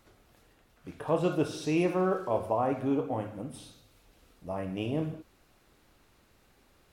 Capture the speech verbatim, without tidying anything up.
Because of the savour of thy good ointments, thy name